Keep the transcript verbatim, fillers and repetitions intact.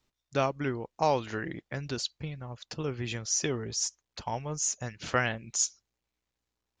W. Awdry and the spin-off television series "Thomas and Friends".